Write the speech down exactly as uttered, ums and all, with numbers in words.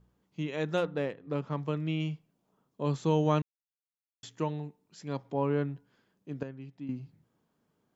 He added that the company also want strong Singaporean identity